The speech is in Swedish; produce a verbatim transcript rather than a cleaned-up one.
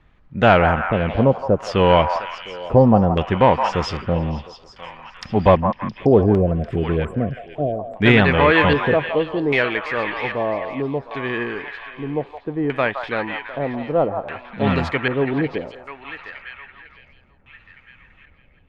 där och hämtar den. På något sätt så kommer man ändå tillbaka alltså, från, och bara får hur alla metoder gör med. Ja. Det, är ändå det var ju, vi satte oss ju ner liksom och bara, nu måste vi, nu måste vi ju verkligen ändra det här. Om mm. det ska bli roligt igen.